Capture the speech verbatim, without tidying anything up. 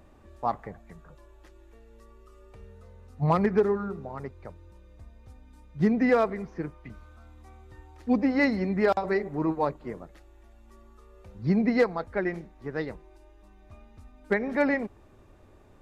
பார்க்க இருக்கின்றோம். மனிதருள் மாணிக்கம், இந்தியாவின் சிற்பி, புதிய இந்தியாவை உருவாக்கியவர், இந்திய மக்களின் இதயம், பெண்களின்